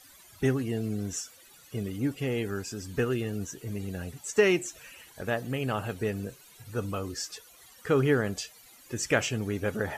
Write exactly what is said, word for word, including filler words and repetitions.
billions in the U K versus billions in the United States. That may not have been the most coherent discussion we've ever